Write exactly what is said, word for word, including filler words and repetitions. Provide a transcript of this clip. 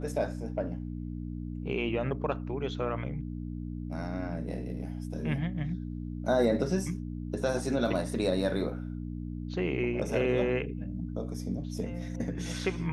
¿Dónde estás en España? Y yo ando por Asturias ahora mismo. Ah, ya, ya, ya, está bien. Ujú, ujú. Ah, ya, entonces estás haciendo la Sí, maestría ahí arriba. sí, ¿Vas arriba? eh, Creo que sí, ¿no? Sí. eh, sí,